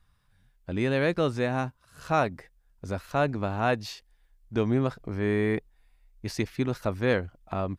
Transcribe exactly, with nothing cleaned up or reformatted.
עלייה לרגל זה החג. אז החג וההאג' דומים, ויש לי אפילו חבר,